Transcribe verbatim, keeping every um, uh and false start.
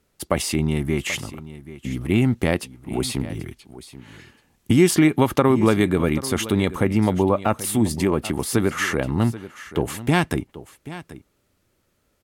спасения вечного. Евреям пять, восемь, девять. Если во второй главе говорится, что необходимо было Отцу сделать его совершенным, то в пятой